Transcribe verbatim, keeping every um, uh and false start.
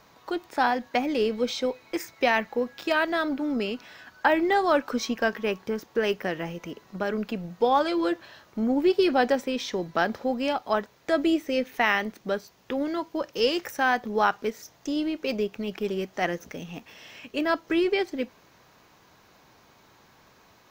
कुछ साल पहले वो शो इस प्यार को क्या नाम दूं में अर्नव और खुशी का कैरेक्टर्स प्ले कर रहे थे, पर उनकी बॉलीवुड मूवी की वजह से शो बंद हो गया और तभी से फैंस बस दोनों को एक साथ वापस टीवी पे देखने के लिए तरस गए हैं। इन अ प्रीवियस